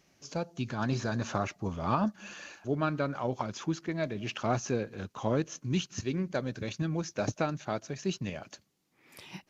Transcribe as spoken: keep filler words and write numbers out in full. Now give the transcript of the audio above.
hat, die gar nicht seine Fahrspur war, wo man dann auch als Fußgänger, der die Straße äh, kreuzt, nicht zwingend damit rechnen muss, dass da ein Fahrzeug sich nähert.